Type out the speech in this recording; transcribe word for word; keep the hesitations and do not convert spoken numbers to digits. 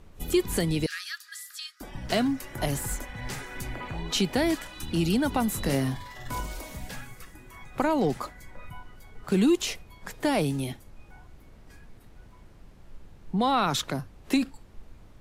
Птица невероятности эм эс. Читает Ирина Панская. Пролог. Ключ к тайне. Машка, ты